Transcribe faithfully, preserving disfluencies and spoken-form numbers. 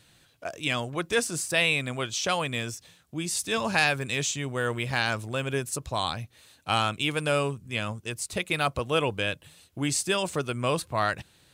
uh, you know, what this is saying and what it's showing is we still have an issue where we have limited supply. Um, even though, you know, it's ticking up a little bit, we still, for the most part,